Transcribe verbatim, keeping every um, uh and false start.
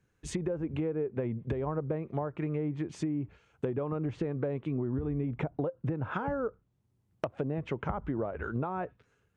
She doesn't get it. They they aren't a bank marketing agency. They don't understand banking. We really need co- – then hire a financial copywriter, not